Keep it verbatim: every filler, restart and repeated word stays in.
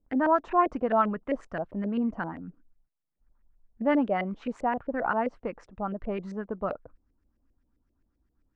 and I'll try to get on with this stuff in the meantime." Then again she sat with her eyes fixed upon the pages of the book.